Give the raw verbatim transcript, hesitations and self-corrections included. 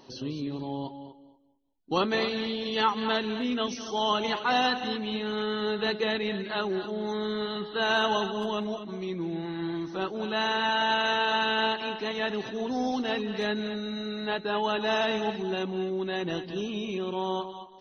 بصيرا ومن يعمل من الصالحات من ذكر أو أنثى وهو مؤمن فأولئك يدخلون الجنة ولا يظلمون نقيرا